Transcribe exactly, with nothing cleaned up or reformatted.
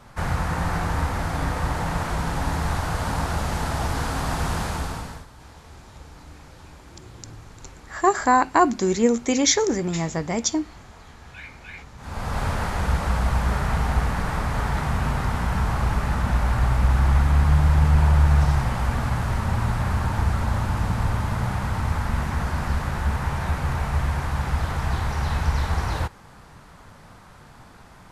Ха-ха, обдурил, ты решил за меня задачи.